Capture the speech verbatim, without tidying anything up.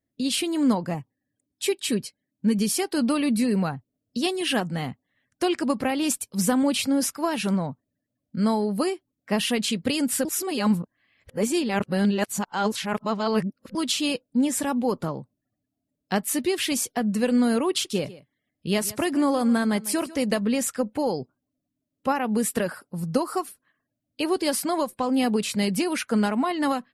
Еще немного. Чуть-чуть, на десятую долю дюйма. Я не жадная. Только бы пролезть в замочную скважину. Но, увы, кошачий принцип с моим в случае не сработал. Отцепившись от дверной ручки, я спрыгнула на натертый до блеска пол. Пара быстрых вдохов, и вот я снова вполне обычная девушка нормального